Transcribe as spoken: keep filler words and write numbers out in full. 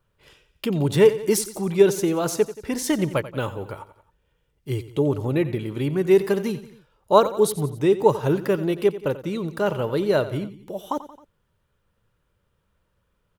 कि मुझे इस कूरियर सेवा से फिर से निपटना होगा। एक तो उन्होंने डिलीवरी में देर कर दी और उस मुद्दे को हल करने के प्रति उनका रवैया भी बहुत